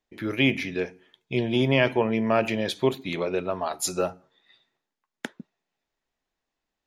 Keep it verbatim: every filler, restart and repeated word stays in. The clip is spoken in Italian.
più rigide, in linea con l'immagine sportiva della Mazda.